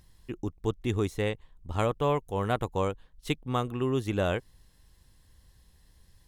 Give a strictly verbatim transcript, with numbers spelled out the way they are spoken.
উৎপত্তি হৈছে ভাৰতৰ কৰ্ণাটকৰ চিক্কামাগলুৰু জিলাৰ